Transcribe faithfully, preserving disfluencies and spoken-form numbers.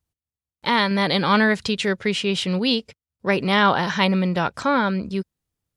And that in honor of Teacher Appreciation Week, right now at Heinemann dot com, you